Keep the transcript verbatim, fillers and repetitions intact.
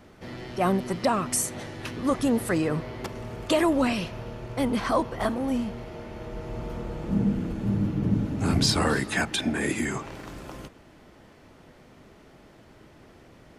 Down at the docks, looking for you. Get away and help Emily. I'm sorry, Captain Mayhew.